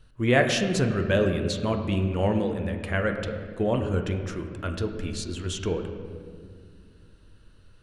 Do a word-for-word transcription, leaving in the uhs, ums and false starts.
Reactions and rebellions, not being normal in their character, go on hurting truth until peace is restored.